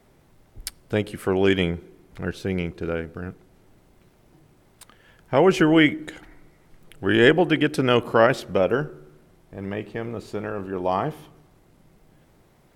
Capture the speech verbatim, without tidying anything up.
Thank you for leading our singing today, Brent. How was your week? Were you able to get to know Christ better and make him the center of your life?